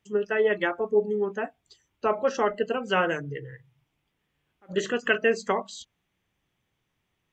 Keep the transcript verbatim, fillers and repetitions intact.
मिलता है या गैप अप ओपनिंग होता है तो आपको शॉर्ट की तरफ ज़्यादा ध्यान देना है। अब डिस्कस करते हैं स्टॉक्स।